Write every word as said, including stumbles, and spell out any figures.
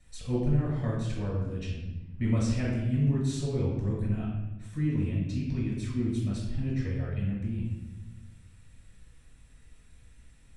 To open our hearts to our religion, we must have the inward soil broken up. Freely and deeply its roots must penetrate our inner being.